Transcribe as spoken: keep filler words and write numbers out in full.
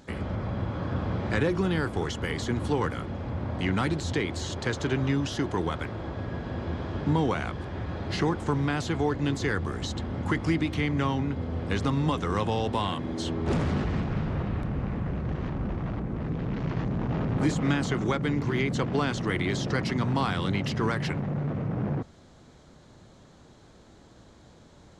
At Eglin Air Force Base in Florida, the United States tested a new superweapon. MOAB, short for Massive Ordnance Airburst, quickly became known as the mother of all bombs. This massive weapon creates a blast radius stretching a mile in each direction.